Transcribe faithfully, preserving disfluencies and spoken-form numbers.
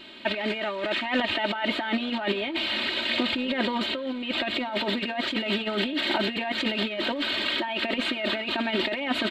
अभी अंधेरा हो रखा है, लगता है बारिश आने ही वाली है। तो ठीक है दोस्तों, उम्मीद करती हूँ आपको वीडियो अच्छी लगी होगी। अब वीडियो अच्छी लगी है तो लाइक करें, शेयर करें, कमेंट करें।